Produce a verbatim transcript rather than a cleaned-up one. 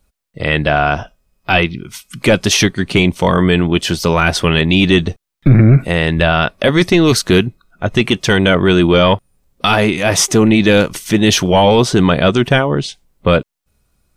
And uh, I got the sugarcane farm in, which was the last one I needed. Mm-hmm. And uh, everything looks good. I think it turned out really well. I, I still need to finish walls in my other towers, but